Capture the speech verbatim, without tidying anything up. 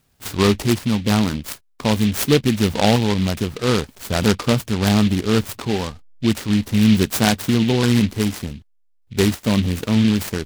rotational balance, causing slippage of all or much of Earth's outer crust around the Earth's core, which retains its axial orientation. Based on his own research,